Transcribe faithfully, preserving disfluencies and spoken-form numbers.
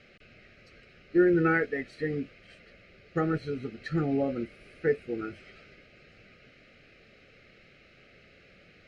During the night, they exchanged promises of eternal love and faithfulness.